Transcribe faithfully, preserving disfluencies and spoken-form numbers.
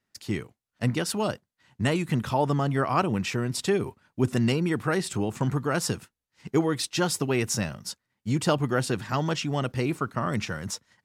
Q. And guess what? Now you can call them on your auto insurance too with the Name Your Price tool from Progressive. It works just the way it sounds. You tell Progressive how much you want to pay for car insurance,